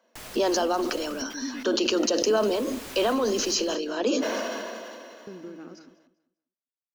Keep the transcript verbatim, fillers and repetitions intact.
I ens el vam creure, tot i que objectivament era molt difícil arribar-hi.